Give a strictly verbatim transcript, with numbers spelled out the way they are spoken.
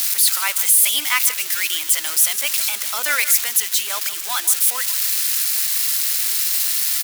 Prescribe the same active ingredients in Ozempic and other expensive G L P ones important.